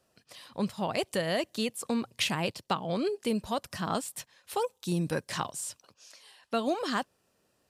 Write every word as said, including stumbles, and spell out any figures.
Und heute geht's um Gescheit bauen, den Podcast von Gemböckhaus. Warum hat